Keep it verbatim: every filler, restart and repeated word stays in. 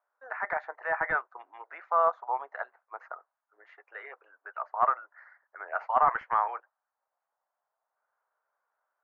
حاجة عشان تلاقي حاجة نضيفة سبعمية ألف مثلا، مش هتلاقيها بال- بالأسعار ال- أسعارها مش معقولة.